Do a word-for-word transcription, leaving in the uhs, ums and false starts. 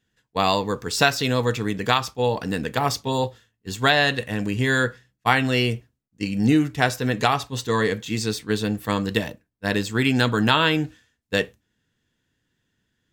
while we're processing over to read the gospel, and then the gospel is read, and we hear finally the New Testament gospel story of Jesus risen from the dead. That is reading number nine, that